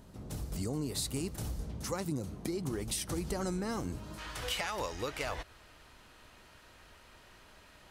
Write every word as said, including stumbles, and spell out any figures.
The only escape? Driving a big rig straight down a mountain. Kowa, look out.